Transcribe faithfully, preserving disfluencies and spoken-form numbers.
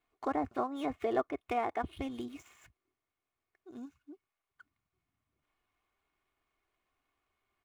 corazón y hacer lo que te haga feliz. Uh-huh.